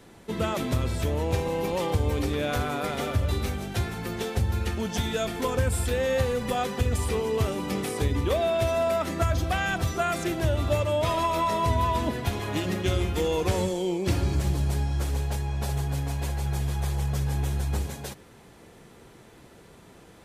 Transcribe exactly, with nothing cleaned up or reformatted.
Da Amazônia, o dia florescendo, abençoando o Senhor das matas, Inhangoron, Inhangoron.